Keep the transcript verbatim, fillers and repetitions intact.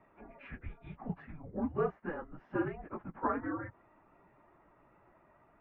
should be equal to or less than the setting of the primary